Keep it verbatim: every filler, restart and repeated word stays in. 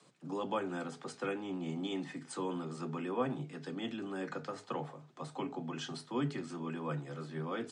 Глобальное распространение неинфекционных заболеваний – это медленная катастрофа, поскольку большинство этих заболеваний развивается